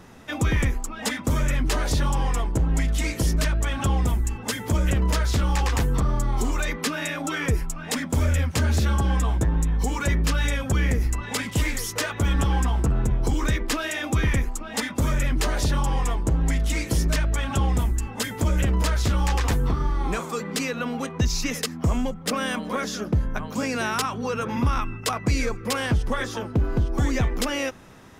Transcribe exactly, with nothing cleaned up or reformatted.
We putting pressure on them. We keep stepping on them. We putting pressure on them. Who they playing with? We putting pressure on them. Who they playing with? We keep stepping on them. Who they playing with? We putting pressure on them. We keep stepping on them. We putting pressure on them. Never forget them with the shits. I'm applying pressure. I clean her out with a mop. I be applying pressure. Who y'all playing?